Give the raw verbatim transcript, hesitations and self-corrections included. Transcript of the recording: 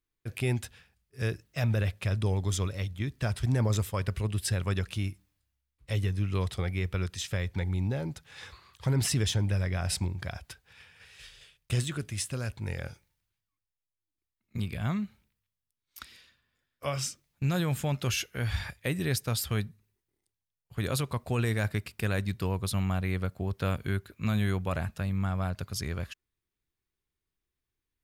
producerként emberekkel dolgozol együtt, tehát hogy nem az a fajta producer vagy, aki egyedül otthon a gép előtt is fejt meg mindent, hanem szívesen delegálsz munkát. Kezdjük a tiszteletnél. Igen. Az... Nagyon fontos egyrészt az, hogy, hogy azok a kollégák, akikkel együtt dolgozom már évek óta, ők nagyon jó barátaimmá váltak az évek.